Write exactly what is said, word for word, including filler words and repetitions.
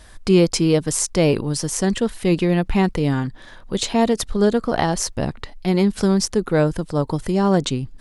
deity of a state was a central figure in a pantheon, which had its political aspect and influenced the growth of local theology.